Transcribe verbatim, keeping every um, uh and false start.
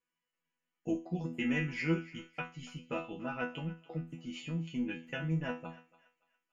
Au cours des mêmes Jeux, il participa au marathon, compétition qu'il ne termina pas.